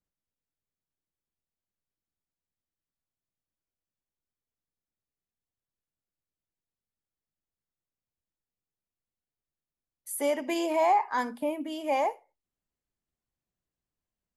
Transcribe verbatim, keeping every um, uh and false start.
सिर भी है, आंखें भी है।